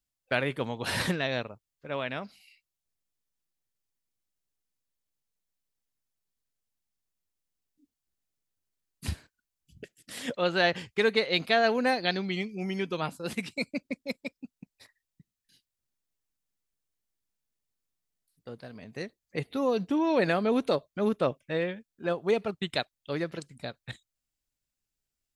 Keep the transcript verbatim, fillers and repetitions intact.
Perdí como en la guerra. Pero bueno, o sea, creo que en cada una gané un, minu- un minuto más. Así que totalmente. Estuvo, estuvo bueno, me gustó, me gustó. Eh, lo voy a practicar, lo voy a practicar.